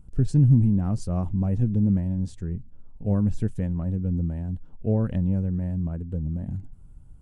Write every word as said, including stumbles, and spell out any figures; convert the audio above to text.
The person whom he now saw might have been the man in the street, or Mister Finn might have been the man, or any other man might have been the man.